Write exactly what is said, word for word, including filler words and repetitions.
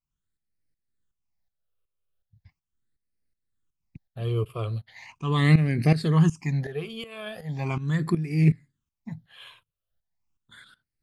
ايوه فاهمك. طبعا انا ما ينفعش اروح اسكندريه الا لما اكل ايه.